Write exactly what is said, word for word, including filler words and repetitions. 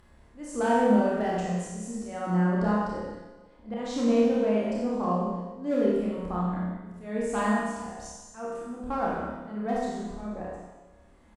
This latter mode of entrance Missus Dale now adopted, and as she made her way into the hall, Lily came upon her, with very silent steps, out from the parlour, and arrested her progress.